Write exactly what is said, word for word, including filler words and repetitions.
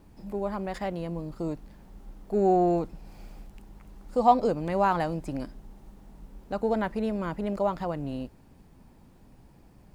กูก็ทำได้แค่นี้มึงคือกูคือห้องอื่นมันไม่ว่างแล้วจริงๆอะแล้วกูก็นัดพี่นิ่มมาพี่นิ่มก็ว่างแค่วันนี้